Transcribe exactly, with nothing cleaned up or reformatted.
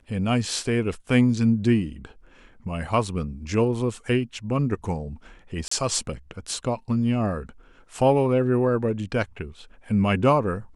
A nice state of things indeed. My husband, Joseph H. Bundercombe, a suspect at Scotland Yard, followed everywhere by detectives, and my daughter,